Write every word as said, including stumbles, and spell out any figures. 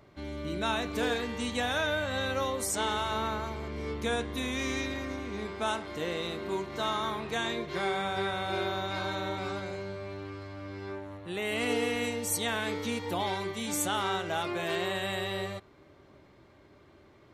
I matin d'hier au sein que tu partais pourtant quelqu'un. Les siens qui t'ont dit ça la veille.